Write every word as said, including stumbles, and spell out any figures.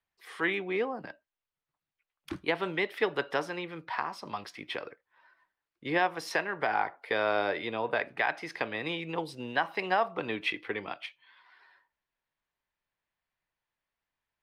freewheeling it. You have a midfield that doesn't even pass amongst each other. You have a center back, uh, you know, that Gatti's come in. He knows nothing of Bonucci, pretty much.